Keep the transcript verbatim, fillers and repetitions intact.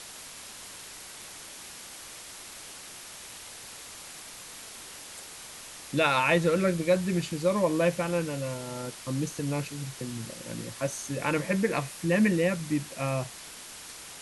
لا عايز اقول لك بجد مش هزار والله، فعلا انا اتحمست ان انا اشوف الفيلم ده. يعني حاسس انا بحب الافلام اللي هي بيبقى